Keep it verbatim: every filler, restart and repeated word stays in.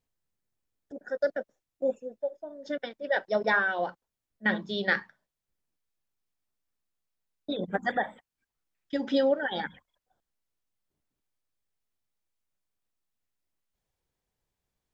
เขาจะแบบฟูฟูฟ่องๆใช่ไหมที่แบบยาวๆอ่ะหนังจีนอ่ะผู้หญิงเขาจะแบบพิ้วๆหน่อยอ่ะ